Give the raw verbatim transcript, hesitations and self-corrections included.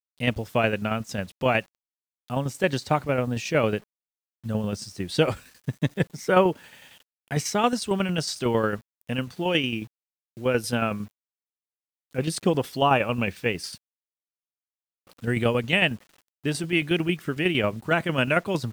amplify the nonsense. But I'll instead just talk about it on this show that no one listens to. So, so I saw this woman in a store. An employee was, um, I just killed a fly on my face. There you go. Again, this would be a good week for video. I'm cracking my knuckles and